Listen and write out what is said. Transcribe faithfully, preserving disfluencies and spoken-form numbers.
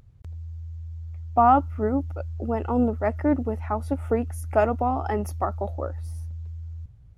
Bob Roop went on the record with House of Freaks, Gutterball and Sparklehorse.